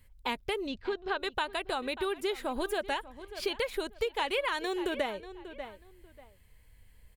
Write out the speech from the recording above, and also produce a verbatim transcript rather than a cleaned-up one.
একটা নিখুঁতভাবে পাকা টমেটোর যে সহজতা, সেটা সত্যিকারের আনন্দ দেয়।